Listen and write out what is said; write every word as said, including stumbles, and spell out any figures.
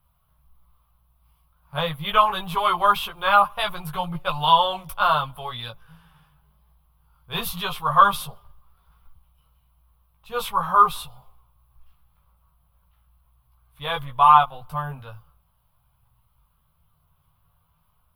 Hey, if you don't enjoy worship now, heaven's going to be a long time for you. This is just rehearsal. Just rehearsal. If you have your Bible, turn to